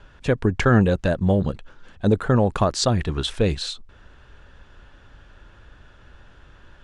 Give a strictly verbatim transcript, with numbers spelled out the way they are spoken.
Shepard turned at that moment, and the colonel caught sight of his face.